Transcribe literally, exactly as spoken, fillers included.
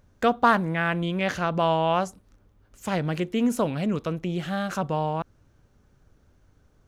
ก็ปั่นงานนี้ไงคะบอสฝ่ายมาร์เก็ตติ้งส่งให้หนูตอนตีห้าค่ะบอส